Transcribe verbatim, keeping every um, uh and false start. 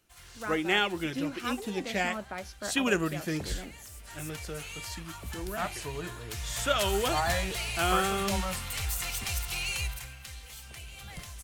Rafa, right now, we're going to jump into the chat, see what everybody thinks, students? and let's uh, let's see where we're at. Absolutely. So, I, um,